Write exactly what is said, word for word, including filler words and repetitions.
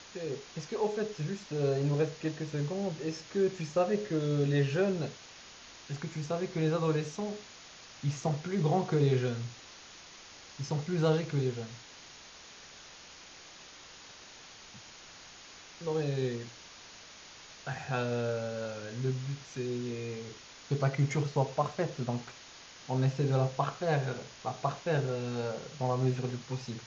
Ok. Est-ce que, au fait, juste, euh, il nous reste quelques secondes, est-ce que tu savais que les jeunes, est-ce que tu savais que les adolescents, ils sont plus grands que les jeunes? Ils sont plus âgés que les jeunes. Non mais euh, le but c'est que ta culture soit parfaite, donc on essaie de la parfaire, la parfaire euh, dans la mesure du possible.